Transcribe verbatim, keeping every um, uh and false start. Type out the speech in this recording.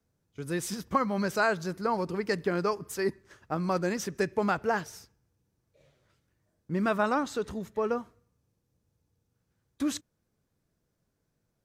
Je veux dire, si ce n'est pas un bon message, dites-le, on va trouver quelqu'un d'autre. Tu sais. À un moment donné, c'est peut-être pas ma place. Mais ma valeur ne se trouve pas là. Tout ce